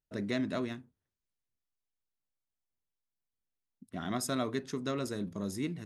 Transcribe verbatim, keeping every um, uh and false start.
ده جامد قوي يعني. يعني مثلا لو جيت تشوف دولة زي البرازيل